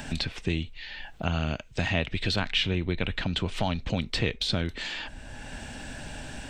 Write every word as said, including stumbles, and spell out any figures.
of the uh, the head, because actually we're going to come to a fine point tip. So